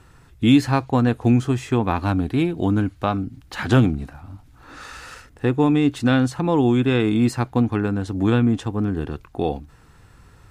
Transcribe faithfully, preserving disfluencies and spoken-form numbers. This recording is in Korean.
이 사건의 공소시효 마감일이 오늘 밤 자정입니다. 대검이 지난 삼월 오일에 이 사건 관련해서 무혐의 처분을 내렸고